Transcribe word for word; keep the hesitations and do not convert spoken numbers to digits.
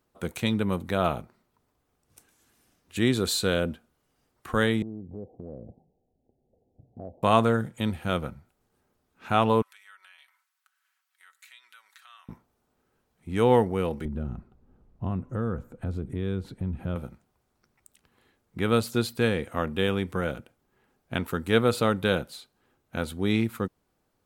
the kingdom of God. Jesus said, "Pray this way. Our Father in heaven, hallowed be your name. Your kingdom come. Your will be done, on earth as it is in heaven. Give us this day our daily bread, and forgive us our debts, as we forgive